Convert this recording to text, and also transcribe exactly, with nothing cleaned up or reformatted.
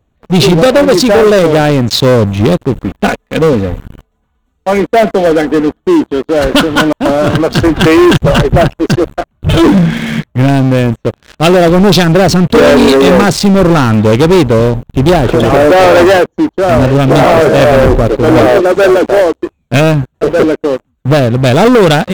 Dici da dove si collega Enzo oggi? Ecco qui, tac, dove sei? Ogni tanto vado anche in ufficio, cioè sono un assenteista. Grande Enzo. Allora con noi c'è Andrea Santoni e Massimo Orlando, hai capito? Ti piace? Ciao, ciao ragazzi, ciao. Naturalmente ciao, Stefano, ciao, ciao. Una bella cosa. Eh? Una bella cosa. Bello, bello. Allora,